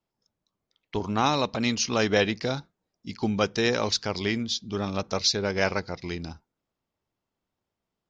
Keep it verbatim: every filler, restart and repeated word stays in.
Tornà a la península Ibèrica i combaté als carlins durant la tercera guerra carlina.